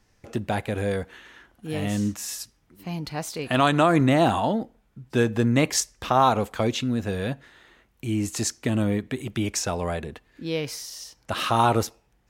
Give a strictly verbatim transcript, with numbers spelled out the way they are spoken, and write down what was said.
back at her. Yes. And fantastic. And I know now the the next part of coaching with her is just going to be, be accelerated. Yes. The hardest